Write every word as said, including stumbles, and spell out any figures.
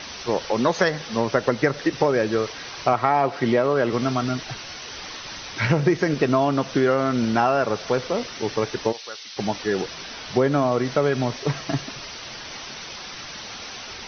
o, o no sé, no, o sea, cualquier tipo de ayuda, ajá, auxiliado de alguna manera. Pero dicen que no, no obtuvieron nada de respuestas, o sea, que todo fue así como que, bueno, ahorita vemos.